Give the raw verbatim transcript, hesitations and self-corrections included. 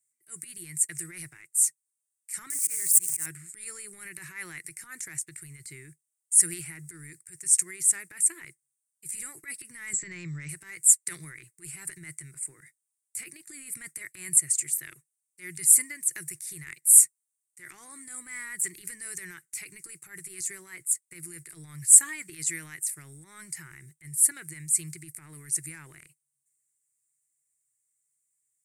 obedience of the Rehabites. Commentators think God really wanted to highlight the contrast between the two, so he had Baruch put the stories side by side. If you don't recognize the name Rehabites, don't worry, we haven't met them before. Technically, we've met their ancestors, though. They're descendants of the Kenites. They're all nomads, and even though they're not technically part of the Israelites, they've lived alongside the Israelites for a long time, and some of them seem to be followers of Yahweh.